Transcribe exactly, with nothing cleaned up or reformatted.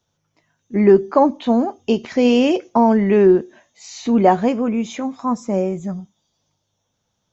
Le canton est créé en le sous la Révolution française.